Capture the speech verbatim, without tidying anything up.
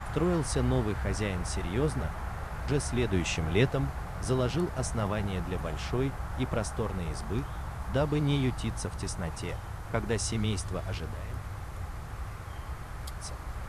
Строился новый хозяин серьезно, уже следующим летом заложил основание для большой и просторной избы, дабы не ютиться в тесноте, когда семейство ожидает.